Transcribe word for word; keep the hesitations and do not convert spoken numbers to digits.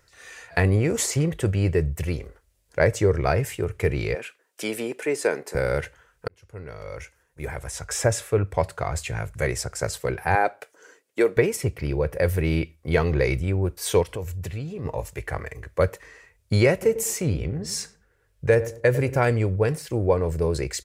And you seem to be the dream, right? Your life, your career, T V presenter, entrepreneur, you have a successful podcast, you have very successful app. You're basically what every young lady would sort of dream of becoming. But yet it seems that every time you went through one of those experiences,